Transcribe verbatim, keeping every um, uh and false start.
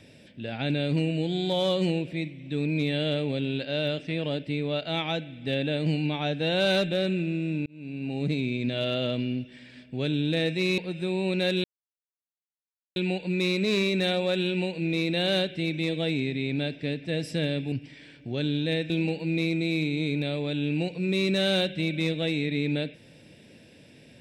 لعنهم الله في الدنيا والآخرة وأعد لهم عذابا مهينا والذين يؤذون المؤمنين والمؤمنات بغير ما اكتسبوا والذين المؤمنين والمؤمنات بغير ما